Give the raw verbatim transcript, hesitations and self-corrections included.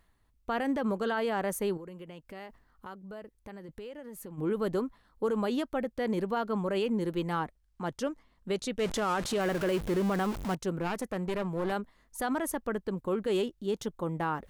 பரந்த முகலாய அரசை ஒருங்கிணைக்க அக்பர் தனது பேரரசு முழுவதும் ஒரு மையப்படுத்த நிர்வாக முறையை நிறுவினார் மற்றும் வெற்றி பெற்ற ஆட்சியாளர்களை திருமணம் மற்றும் இராஜதந்திரம் மூலம் சமரசப்படுத்தும் கொள்கையை ஏற்றுக்கொண்டார்.